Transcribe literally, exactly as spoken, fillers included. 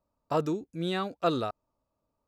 ಅದು ಮಿಯಾಂವ್ ಅಲ್ಲ.